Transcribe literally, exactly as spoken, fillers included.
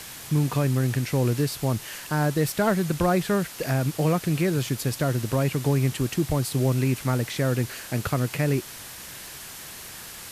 Mooncoin were in control of this one. Uh, they started the brighter, um, O'Loughlin Gales I should say started the brighter, going into a two points to one lead from Alex Sheridan and Conor Kelly.